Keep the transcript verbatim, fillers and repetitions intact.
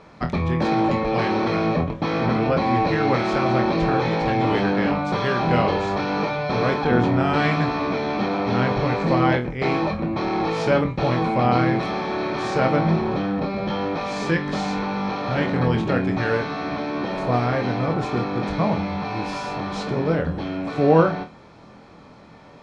Jake's going to keep playing. We're going to let you hear what it sounds like to turn the attenuator down. So here it goes. Right there's nine, nine point five, eight, seven point five, seven, six. Now you can really start to hear it. Five, and notice that the tone is still there. Four,